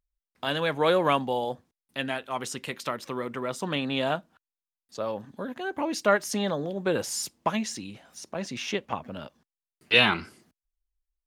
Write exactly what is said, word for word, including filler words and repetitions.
And then we have Royal Rumble, and that obviously kickstarts the road to WrestleMania. So we're going to probably start seeing a little bit of spicy, spicy shit popping up. Yeah.